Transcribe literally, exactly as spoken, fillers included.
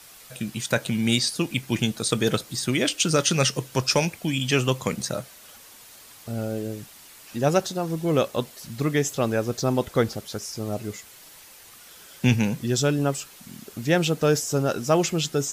i w takim miejscu i później to sobie rozpisujesz, czy zaczynasz od początku i idziesz do końca? Ja zaczynam w ogóle od drugiej strony, ja zaczynam od końca przez scenariusz. Mhm. Jeżeli na przykład wiem, że to jest scenariusz, załóżmy, że to jest